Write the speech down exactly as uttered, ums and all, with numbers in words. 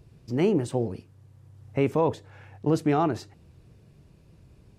His name is holy. Hey folks, let's be honest.